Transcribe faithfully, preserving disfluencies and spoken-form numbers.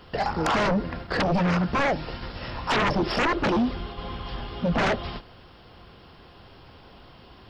Again, couldn't get out of bed. I wasn't sleepy, but